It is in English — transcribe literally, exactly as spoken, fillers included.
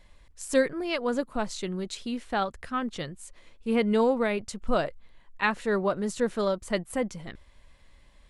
Certainly it was a question which he felt conscience he had no right to put after what Mister Phillips had said to him.